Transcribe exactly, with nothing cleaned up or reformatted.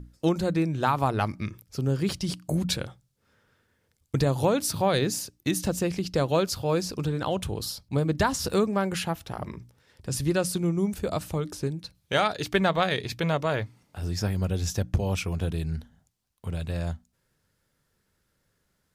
unter den Lavalampen. So eine richtig gute. Und der Rolls-Royce ist tatsächlich der Rolls-Royce unter den Autos. Und wenn wir das irgendwann geschafft haben, dass wir das Synonym für Erfolg sind. Ja, ich bin dabei, ich bin dabei. Also ich sage immer, das ist der Porsche unter den, oder der